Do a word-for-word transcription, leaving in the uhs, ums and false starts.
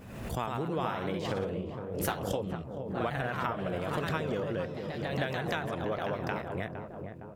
ความวุ่นวายในเชิงสังคมวัฒนธรรมอะไรเงี้ยค่อนข้างเยอะเลยดังนั้นการสำรวจอวกาศเนี้ย